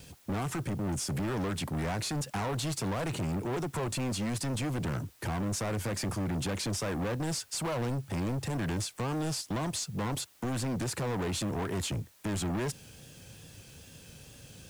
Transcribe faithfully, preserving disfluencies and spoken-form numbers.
Not for people with severe allergic reactions, allergies to lidocaine, or the proteins used in Juvederm. Common side effects include injection site redness, swelling, pain, tenderness, firmness, lumps, bumps, bruising, discoloration, or itching. There's a risk